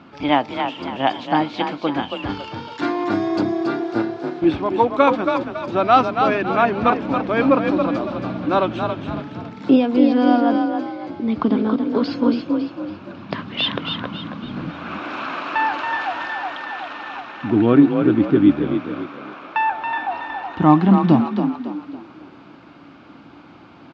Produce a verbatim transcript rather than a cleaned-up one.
Irado, znaczy kako Mi smo kao kafe, za nas to je najmrtvo, to je mrtvo za nas, naročito. I ja bih željela neko da me usvoji, da bih željela. Govori da bih te vidio. Program Dom.